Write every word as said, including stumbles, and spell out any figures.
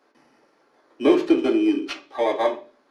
Most of them use, however,